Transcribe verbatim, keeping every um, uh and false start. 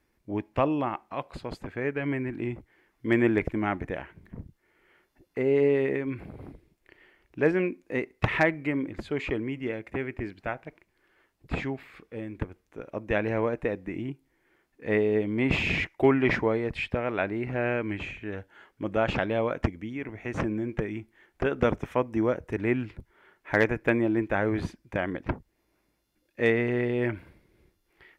وتطلع اقصى استفادة من الايه من الاجتماع بتاعك. إيه لازم تحجم السوشيال ميديا اكتيفيتيز بتاعتك، تشوف انت بتقضي عليها وقت قد ايه، إيه مش كل شوية تشتغل عليها، مش مضيعش عليها وقت كبير، بحيث ان انت ايه تقدر تفضي وقت للحاجات التانية اللي انت عاوز تعملها. إيه